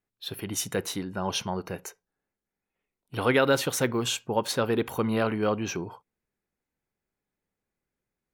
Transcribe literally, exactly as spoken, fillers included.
se félicita-t-il d'un hochement de tête. Il regarda sur sa gauche pour observer les premières lueurs du jour.